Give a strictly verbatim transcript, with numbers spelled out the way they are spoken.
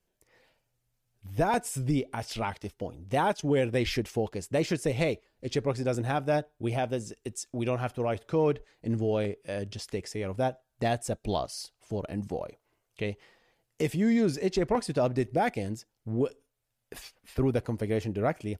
That's the attractive point. That's where they should focus. They should say, hey, HA Proxy doesn't have that. We have this. It's, we don't have to write code. Envoy uh, just takes care of that. That's a plus for Envoy. Okay. If you use H A Proxy to update backends w- through the configuration directly,